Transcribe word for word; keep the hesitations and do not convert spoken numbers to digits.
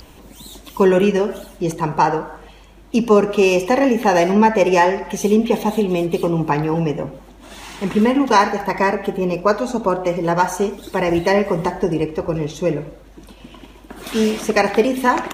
colorido y estampado, y porque está realizada en un material que se limpia fácilmente con un paño húmedo. En primer lugar, destacar que tiene cuatro soportes en la base para evitar el contacto directo con el suelo, y se caracteriza